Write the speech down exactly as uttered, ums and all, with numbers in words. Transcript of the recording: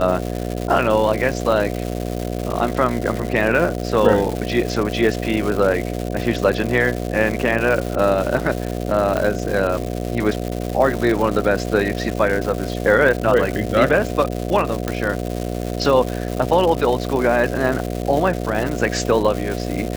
Uh, I don't know. I guess like uh, I'm from I'm from Canada, so right. G so G S P was like a huge legend here in Canada. Uh, uh, as um, he was arguably one of the best uh, U F C fighters of his era, if not right, like exactly. the best, but one of them for sure. So I followed all the old school guys, and then all my friends like still love U F C.